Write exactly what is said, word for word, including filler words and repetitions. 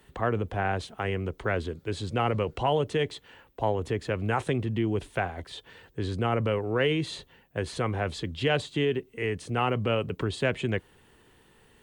part of the past. I am the present. This is not about politics. Politics have nothing to do with facts. This is not about race, as some have suggested. It's not about the perception that